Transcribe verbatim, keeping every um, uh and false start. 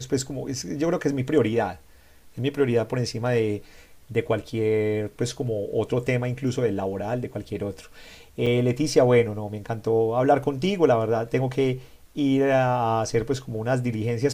pues como es, yo creo que es mi prioridad, es mi prioridad por encima de, de cualquier, pues como otro tema, incluso del laboral, de cualquier otro. Eh, Leticia, bueno, no, me encantó hablar contigo, la verdad tengo que ir a hacer pues como unas diligencias